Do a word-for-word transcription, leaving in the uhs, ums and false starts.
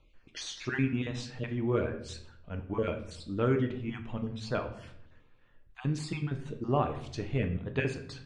extraneous heavy words, and words loaded he upon himself, and seemeth life to him a desert.